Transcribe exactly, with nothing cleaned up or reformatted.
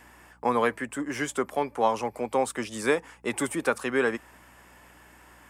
On aurait pu tout juste prendre pour argent comptant ce que je disais et tout de suite attribuer la victoire.